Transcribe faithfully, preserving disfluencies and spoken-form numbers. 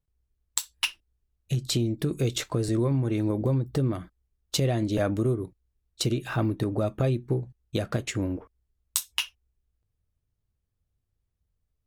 Ekintu ekikozirwe omu muringo gw'omutima ky'erangi ya bururu kiri aha mutwe gwa payipu ya kacungwa.